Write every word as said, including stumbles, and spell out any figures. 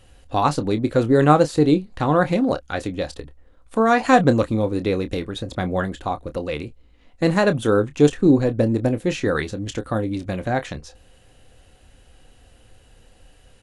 Possibly because we are not a city, town, or hamlet, I suggested, for I had been looking over the daily paper since my morning's talk with the lady, and had observed just who had been the beneficiaries of Mister Carnegie's benefactions.